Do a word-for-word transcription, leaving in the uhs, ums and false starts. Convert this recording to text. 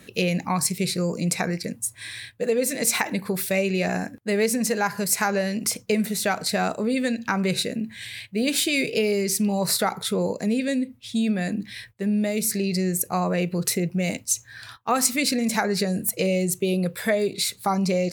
in artificial intelligence. But there isn't a technical failure, there isn't a lack of talent, infrastructure, or even ambition. The issue is more structural and even human than most leaders are able to admit. Artificial intelligence is being approached, funded,